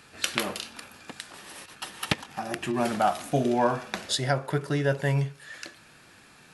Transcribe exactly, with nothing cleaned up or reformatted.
So I like to run about four. See how quickly that thing